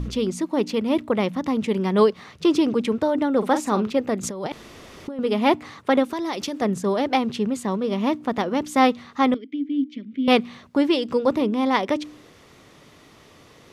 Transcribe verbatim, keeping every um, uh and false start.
Trình Sức khỏe trên hết của Đài Phát thanh Truyền hình Hà Nội. Chương trình của chúng tôi đang được phát sóng trên tần số mười mê ga héc và được phát lại trên tần số ép em chín mươi sáu mê ga héc và tại website hanoitv chấm vn. Quý vị cũng có thể nghe lại các